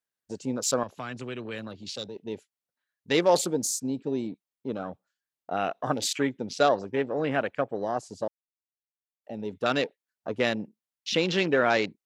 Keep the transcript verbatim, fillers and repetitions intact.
The team that somehow finds a way to win. Like you said, they, they've they've also been sneakily, you know, uh, on a streak themselves. Like they've only had a couple losses, and they've done it again, changing their